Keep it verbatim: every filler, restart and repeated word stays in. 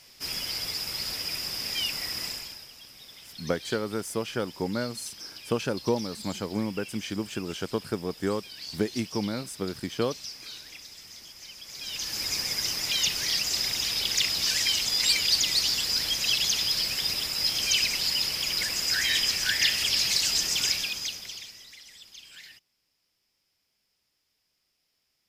בהקשר הזה סושיאל קומרס, סושיאל קומרס, מה שאנחנו רואים הוא בעצם שילוב של רשתות חברתיות ואי-קומרס ורכישות.